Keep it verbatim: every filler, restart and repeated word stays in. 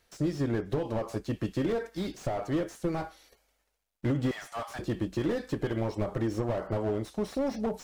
снизили до двадцати пяти лет, и, соответственно, людей с двадцати пяти лет теперь можно призывать на воинскую службу